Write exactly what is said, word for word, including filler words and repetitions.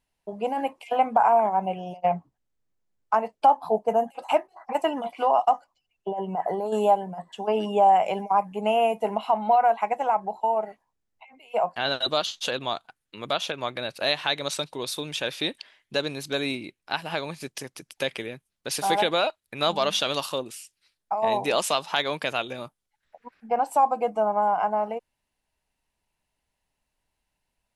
وجينا نتكلم بقى عن ال... عن الطبخ وكده. انت بتحب الحاجات المسلوقة اكتر ولا المقلية المشوية المعجنات المحمرة الحاجات اللي على البخار؟ بتحب ايه اكتر؟ انا بعشق المع... ما بعشق المعجنات، اي حاجه مثلا كرواسون مش عارف ايه. ده بالنسبه لي احلى حاجه ممكن تت- تت- تتاكل يعني. بس الفكره اه. بقى ان انا ما مم. بعرفش اعملها خالص. يعني دي اه. اصعب حاجه ممكن اتعلمها. المعجنات صعبة جدا. انا انا